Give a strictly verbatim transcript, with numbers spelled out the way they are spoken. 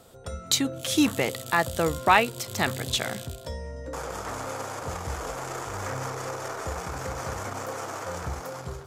to keep it at the right temperature.